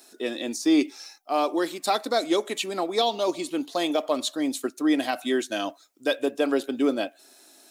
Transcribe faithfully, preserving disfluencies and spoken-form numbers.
and, and see uh, where he talked about Jokic. You know, we all know he's been playing up on screens for three and a half years now that, that Denver has been doing that.